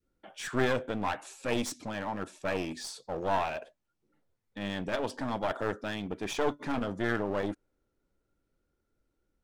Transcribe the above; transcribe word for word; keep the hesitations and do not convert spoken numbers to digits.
trip and like face plant on her face a lot. And that was kind of like her thing, but the show kind of veered away